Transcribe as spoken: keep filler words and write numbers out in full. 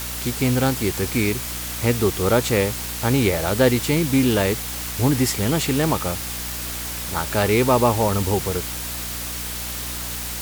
की केंद्रांत येतकीर हें दोतोराचें आनी येरादारीचेंय बील लायत म्हूण दिसलें नाशिल्लें म्हाका. नाका रे बाबा हो अणभव परत.